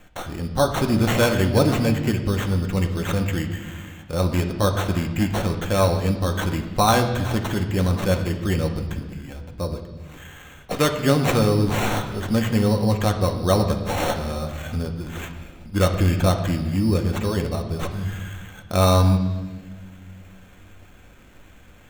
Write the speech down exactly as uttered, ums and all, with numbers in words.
in Park City this Saturday. What is an educated person in the twenty-first century? That'll be at the Park City Peaks Hotel in Park City, five to six thirty p m on Saturday, free and open to the, uh, the public. So Doctor Jones uh, was, was mentioning, I want to talk about relevance, uh, and it's a good opportunity to talk to you, a historian, about this. Um,